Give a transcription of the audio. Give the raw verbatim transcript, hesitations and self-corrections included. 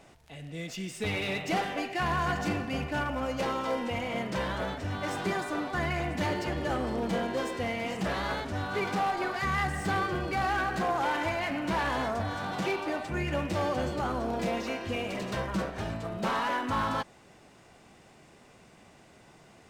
And then she said, just because you become a young man now, there's still some things that you don't understand now. Before you ask some girl for a hand now, keep your freedom for as long as you can now. My mama